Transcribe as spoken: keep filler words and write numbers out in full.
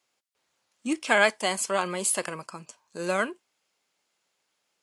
You can write the answer on my Instagram account. Learn